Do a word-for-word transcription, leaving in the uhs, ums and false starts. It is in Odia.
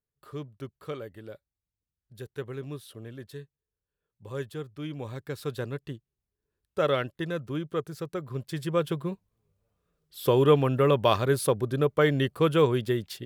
ଖୁବ୍ ଦୁଃଖ ଲାଗିଲା, ଯେତେବେଳେ ମୁଁ ଶୁଣିଲି ଯେ ଭଏଜର ଦୁଇ ମହାକାଶଯାନଟି ତା'ର ଆଣ୍ଟିନା ଦୁଇ ପ୍ରତିଶତ ଘୁଞ୍ଚିଯିବା ଯୋଗୁଁ ସୌରମଣ୍ଡଳ ବାହାରେ ସବୁଦିନ ପାଇଁ ନିଖୋଜ ହୋଇଯାଇଛି।